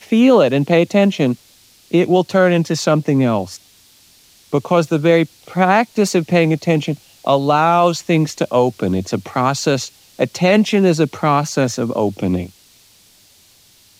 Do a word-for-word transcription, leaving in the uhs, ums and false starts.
feel it and pay attention, it will turn into something else. Because the very practice of paying attention allows things to open. It's a process. Attention is a process of opening.